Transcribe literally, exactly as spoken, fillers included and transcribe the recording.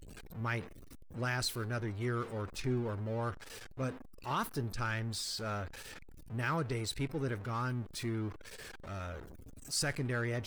might last for another year or two or more. But oftentimes uh, nowadays, people that have gone to uh, secondary education